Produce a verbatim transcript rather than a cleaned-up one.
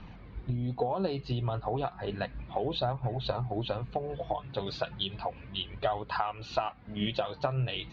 如果你自問好有毅力，好想好想好想瘋狂做實驗同研究探索宇宙真理